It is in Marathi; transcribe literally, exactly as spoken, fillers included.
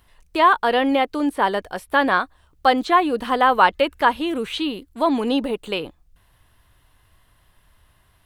त्या अरण्यातून चालत असताना पंचायुधाला वाटेत काही ऋषी व मुनी भेटले.